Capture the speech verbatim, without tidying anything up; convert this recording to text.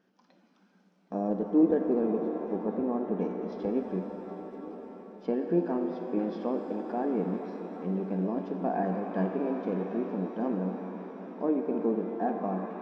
Uh, the tool that we're going to be focusing on today is Cherry Tree. Cherry Tree comes pre-installed in Kali Linux, and you can launch it by either typing in Cherry Tree from the terminal, or you can go to the app bar